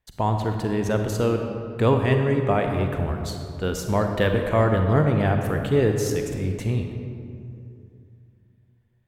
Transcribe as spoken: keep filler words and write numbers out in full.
Sponsor of today's episode, GoHenry by Acorns, the smart debit card and learning app for kids six to eighteen.